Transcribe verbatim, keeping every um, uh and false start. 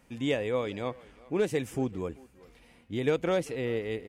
el día de hoy, ¿no? Uno es el fútbol y el otro es eh,